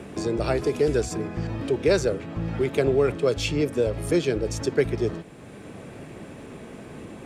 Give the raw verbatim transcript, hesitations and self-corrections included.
In the high-tech industry, together we can work to achieve the vision that's depicted